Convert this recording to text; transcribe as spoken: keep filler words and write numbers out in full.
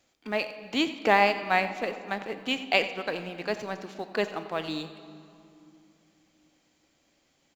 My this guy, my first, my first, this ex broke up with me because he wants to focus on poly.